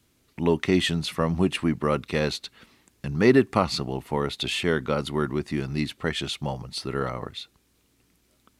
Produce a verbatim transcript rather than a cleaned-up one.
locations from which we broadcast and made it possible for us to share God's Word with you in these precious moments that are ours.